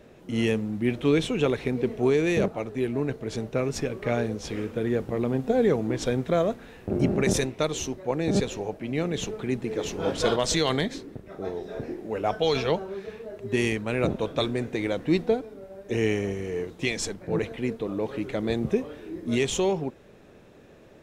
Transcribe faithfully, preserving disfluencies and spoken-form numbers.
Y en virtud de eso ya la gente puede a partir del lunes presentarse acá en Secretaría Parlamentaria o mesa de entrada y presentar sus ponencias, sus opiniones, sus críticas, sus observaciones o, o el apoyo de manera totalmente gratuita. Eh, tiene que ser por escrito, lógicamente, y eso